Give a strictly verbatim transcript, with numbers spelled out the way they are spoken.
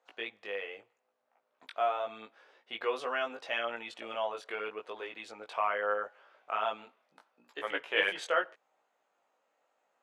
big day. Um, he goes around the town and he's doing all this good with the ladies in the tire. Um, if, and you, the kid. if you start...